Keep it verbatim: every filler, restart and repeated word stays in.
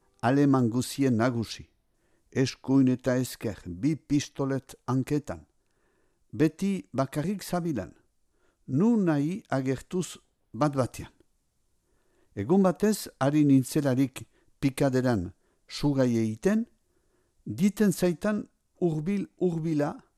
aleman guzien nagusi, eskuin eta ezker bi pistolet hanketan, beti bakarrik zabilan, nu nahi agertuz bat batean. Egun batez, ari nintzelarik pikaderan sugai egiten, diten zaitan urbil urbila